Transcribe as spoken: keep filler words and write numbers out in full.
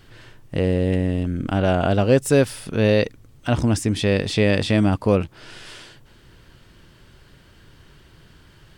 על, ה, על הרצף, ואנחנו מנסים ש, ש, שיהיה מהכל.